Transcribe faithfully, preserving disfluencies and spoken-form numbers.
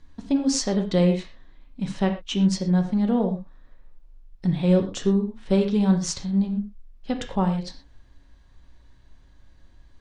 Nothing was said of Dave. In fact, June said nothing at all, and Hale, too, vaguely understanding, kept quiet.